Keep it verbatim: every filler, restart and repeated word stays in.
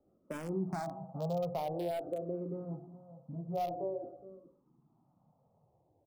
time था मैंने वो साल याद करने के लिए लिख लिया तो